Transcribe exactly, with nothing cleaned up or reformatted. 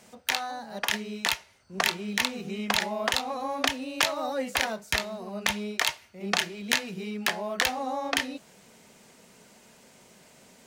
কাটি দিলিহি মৰমি ঐ চাচনি দিলিহি মৰমি